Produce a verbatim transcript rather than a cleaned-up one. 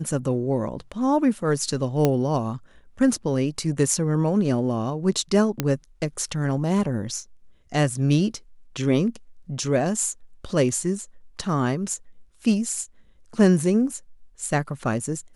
of the world, Paul refers to the whole law, principally to the ceremonial law, which dealt with external matters, as meat, drink, dress, places, times, feasts, cleansings, sacrifices,